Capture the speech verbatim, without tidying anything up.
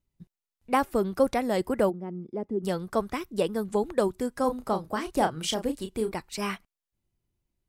Đa phần câu trả lời của đầu ngành là thừa nhận công tác giải ngân vốn đầu tư công còn quá chậm so với chỉ tiêu đặt ra.